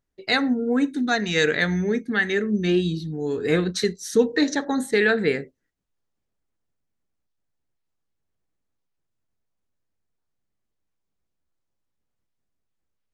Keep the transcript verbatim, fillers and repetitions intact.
É muito maneiro, é muito maneiro mesmo. Eu te super te aconselho a ver.